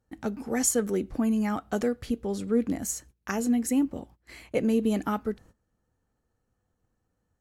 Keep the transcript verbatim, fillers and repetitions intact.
aggressively pointing out other people's rudeness as an example. It may be an opportunity